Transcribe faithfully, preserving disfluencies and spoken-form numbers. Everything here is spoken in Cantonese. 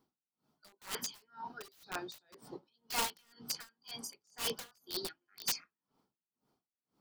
老闆請我去上水富興街間餐廳食西多士飲奶茶